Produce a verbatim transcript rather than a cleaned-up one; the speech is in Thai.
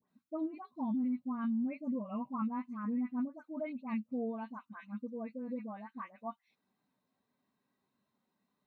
ตรงนี้ต้องขออภัยในความไม่สะดวกแล้วก็ความล่าช้าด้วยนะคะเมื่อสักครู่ได้มีการโทรศัพท์หาทางซูเปอร์ไวเซอร์เรียบร้อยแล้วค่ะแล้วก็